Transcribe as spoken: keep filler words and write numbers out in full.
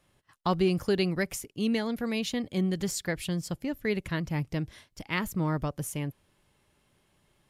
I'll be including Rick's email information in the description, so feel free to contact him to ask more about the sand.